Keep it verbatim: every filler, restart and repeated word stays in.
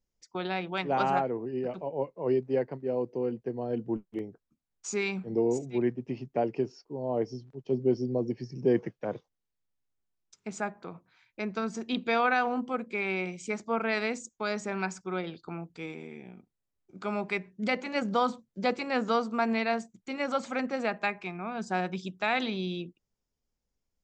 escuela y bueno, o sea, Claro, y a- tú- ho- hoy en día ha cambiado todo el tema del bullying, sí, siendo un sí, bullying digital que es como a veces, muchas veces más difícil de detectar. exacto. Entonces, y peor aún porque si es por redes puede ser más cruel, como que, como que ya tienes dos, ya tienes dos maneras, tienes dos frentes de ataque, ¿no? O sea, digital y